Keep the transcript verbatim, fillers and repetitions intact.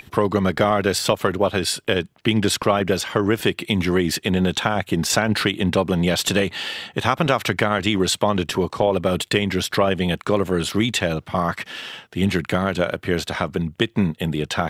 Programme Garda suffered what is uh, being described as horrific injuries in an attack in Santry in Dublin yesterday. It happened after Gardaí responded to a call about dangerous driving at Gulliver's Retail Park. The injured Garda appears to have been bitten in the attack.